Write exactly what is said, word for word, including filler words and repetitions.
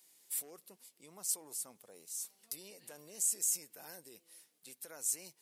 conforto e uma solução para isso. Da necessidade de trazer